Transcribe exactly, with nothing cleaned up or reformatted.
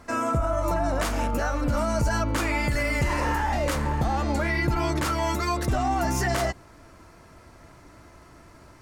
Давно забыли, а мы друг другу кто